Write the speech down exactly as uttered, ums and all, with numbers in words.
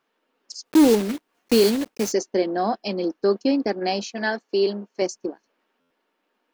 Spoon film que se estrenó en el Tokyo International Film Festival.